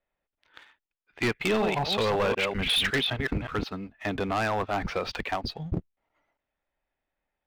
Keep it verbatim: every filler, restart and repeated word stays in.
The appeal oh, also, also alleged mistreatment in prison and denial of access to counsel.